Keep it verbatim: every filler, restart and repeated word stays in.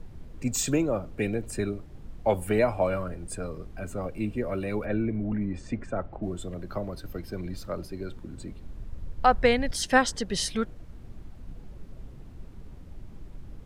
de tvinger Bennett til at være højreorienteret, altså ikke at lave alle mulige zigzag-kurser, når det kommer til for eksempel Israels sikkerhedspolitik. Og Bennetts første beslutning